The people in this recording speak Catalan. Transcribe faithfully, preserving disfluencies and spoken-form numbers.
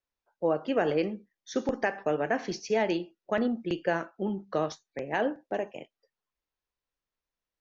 O equivalent, suportat pel beneficiari quan implica un cost real per aquest.